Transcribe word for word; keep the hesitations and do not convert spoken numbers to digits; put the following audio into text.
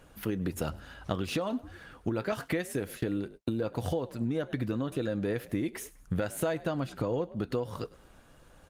פריד ביצע. הראשון, הוא לקח כסף של לקוחות מהפקדונות שלהם ב-אף טי אקס, ועשה איתם השקעות בתוך